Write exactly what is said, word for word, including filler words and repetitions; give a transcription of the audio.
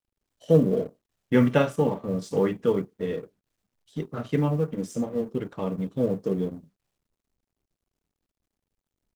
本を読みたそうな本をちょっと置いておいて、ひま、暇な時にスマホを取る代わりに本を取るように